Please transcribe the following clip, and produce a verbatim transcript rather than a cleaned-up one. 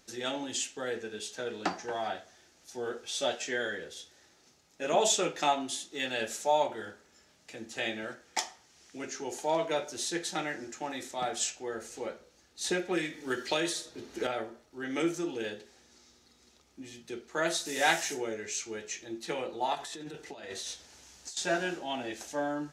The only spray that is totally dry for such areas. It also comes in a fogger container, which will fog up to six hundred twenty-five square foot. Simply replace, uh, remove the lid, you depress the actuator switch until it locks into place, set it on a firm